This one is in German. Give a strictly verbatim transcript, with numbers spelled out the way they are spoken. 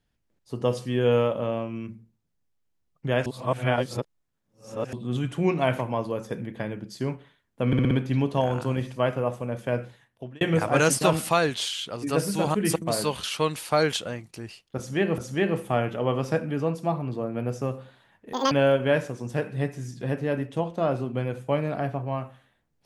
sodass wir, ähm, wie heißt es, also, wir tun einfach mal so, als hätten wir keine Beziehung, damit die Mutter und so Ja. nicht weiter davon erfährt. Problem Ja, ist, aber als das ich ist doch dann, falsch. Also das das ist so natürlich handhaben ist doch falsch. schon falsch eigentlich. Das wäre, das wäre falsch, aber was hätten wir sonst machen sollen, wenn das so, äh, wer ist das? Sonst hätte, hätte, sie- hätte ja die Tochter, also meine Freundin, einfach mal